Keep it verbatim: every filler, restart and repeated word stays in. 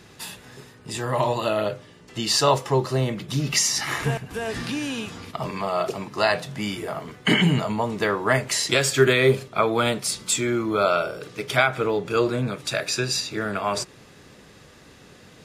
These are all uh, the self-proclaimed geeks. The geek. I'm uh, I'm glad to be um, among their ranks. Yesterday, I went to uh, the Capitol building of Texas here in Austin.